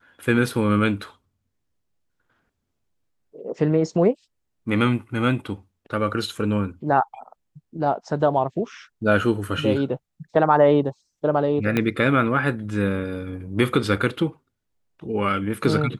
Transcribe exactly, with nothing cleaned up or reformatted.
فيلم اسمه ميمنتو. فيلم إيه اسمه ايه؟ ميمن- ميمنتو تبع كريستوفر نولان. لا لا تصدق ما اعرفوش. لا اشوفه ده ايه فشيخ. ده؟ بيتكلم على ايه ده؟ بيتكلم على ايه ده؟ يعني بيتكلم عن واحد آه، بيفقد ذاكرته وبيفقد امم ذاكرته